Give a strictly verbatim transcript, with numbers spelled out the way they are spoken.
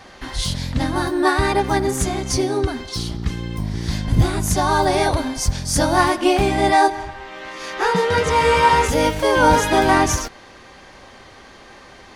Now I might have went and said too much, but that's all it was, so I gave it up. I live my day as if it was the last.